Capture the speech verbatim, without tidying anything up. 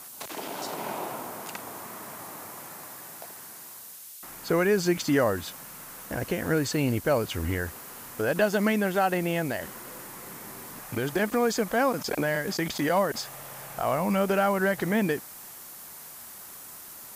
So it is sixty yards, and I can't really see any pellets from here, but that doesn't mean there's not any in there. There's definitely some pellets in there at sixty yards. I don't know that I would recommend it.